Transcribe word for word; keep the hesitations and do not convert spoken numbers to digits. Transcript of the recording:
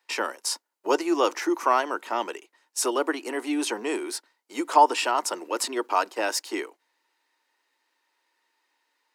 Insurance. Whether you love true crime or comedy, celebrity interviews or news, you call the shots on what's in your podcast queue.